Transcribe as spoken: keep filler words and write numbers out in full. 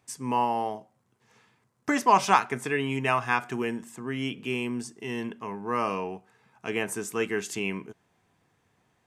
small, pretty small shot considering you now have to win three games in a row against this Lakers team.